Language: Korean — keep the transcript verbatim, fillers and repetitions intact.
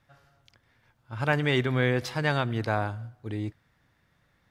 하나님의 이름을 찬양합니다. 우리